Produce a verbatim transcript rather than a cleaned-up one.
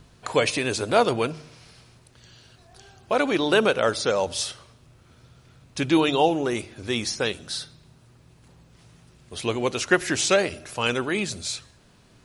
Question is another one. Why do we limit ourselves to doing only these things? Let's look at what the Scripture's saying. Find the reasons.